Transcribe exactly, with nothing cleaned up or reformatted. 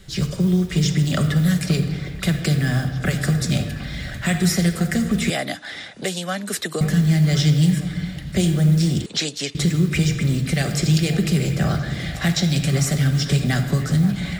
يقول پێشبینی ئەو تۆ ناکرێت کە بگەنە ڕێکەوتنێک. هەردوو سەرۆکەکە وتویانە بە هیوان گفتوگۆکانیان لە ژنیڤ پەیوەندی جێگیرتر و پێشبینی کراوتری لێ بکەوێتەوە، هەرچەندێکە لەسەر هەموو شتێک ناکۆکن